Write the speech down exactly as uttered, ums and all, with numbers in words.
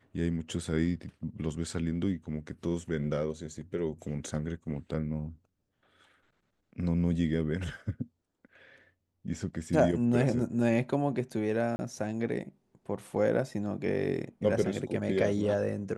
Y hay muchos ahí, ti- los ves saliendo y como que todos vendados y así, pero con sangre como tal, no, no, no llegué a ver. Y eso que O sí vi sea, no es, no operación. no es como que estuviera sangre por fuera, sino que No, era pero sangre que me escupía, caía ¿no? adentro.